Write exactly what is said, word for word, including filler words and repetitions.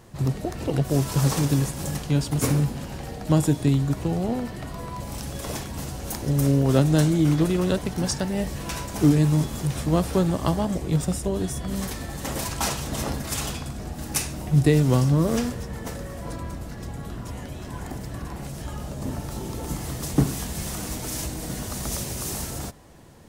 本土の方って初めてですね気がしますね。混ぜていくと、おお、だんだんいい緑色になってきましたね。上のふわふわの泡も良さそうですね。では